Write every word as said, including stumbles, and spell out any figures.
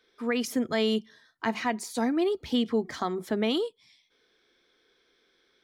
recently I've had so many people come for me